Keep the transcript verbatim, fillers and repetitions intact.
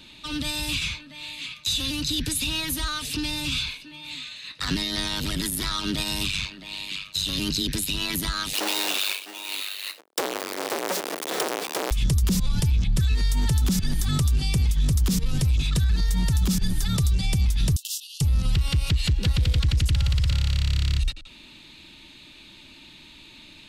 Can't keep his hands off me. I'm in love with a zombie. Can't keep his hands off me.